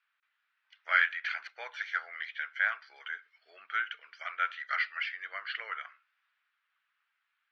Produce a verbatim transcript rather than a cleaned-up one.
Weil die Transportsicherung nicht entfernt wurde, rumpelt und wandert die Waschmaschine beim Schleudern.